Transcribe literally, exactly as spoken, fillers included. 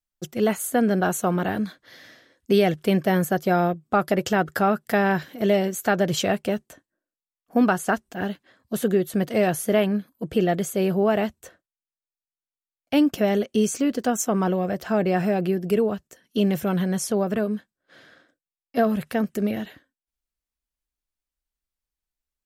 alltid ledsen den där sommaren. Det hjälpte inte ens att jag bakade kladdkaka eller städade köket. Hon bara satt där och såg ut som ett ösregn och pillade sig i håret. En kväll i slutet av sommarlovet hörde jag högljudd gråt inifrån hennes sovrum. Jag orkar inte mer.